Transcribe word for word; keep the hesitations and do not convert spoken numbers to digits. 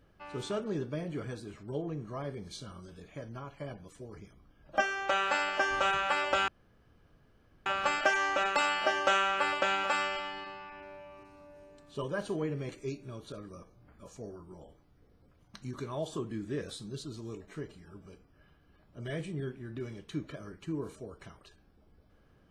So suddenly the banjo has this rolling driving sound that it had not had before him. So that's a way to make eight notes out of a, a forward roll. You can also do this, and this is a little trickier, but imagine you're, you're doing a two count, or two or four count.